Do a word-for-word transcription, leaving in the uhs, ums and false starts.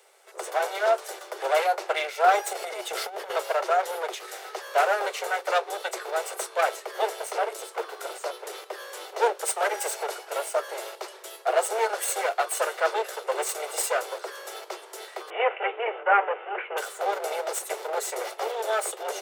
Звонят, говорят, приезжайте, берите шубу на продажу, пора начинать работать, хватит спать. Вон, посмотрите, сколько красоты. Вон, посмотрите, сколько красоты. Размеры все от сороковых до восьмидесятых. Если есть дамы пышных форм, милости просим, жду у вас очень